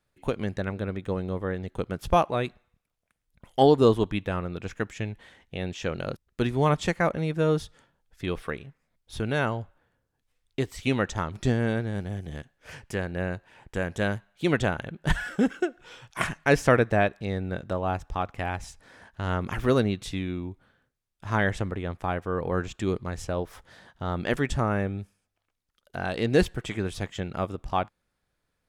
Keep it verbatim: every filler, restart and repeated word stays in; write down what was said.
equipment that I'm going to be going over in the equipment spotlight. All of those will be down in the description and show notes. But if you want to check out any of those, feel free. So now, it's humor time. Dun, dun, dun, dun, dun, dun, dun. Humor time. I started that in the last podcast. Um, I really need to hire somebody on Fiverr or just do it myself. Um, every time uh, in this particular section of the pod,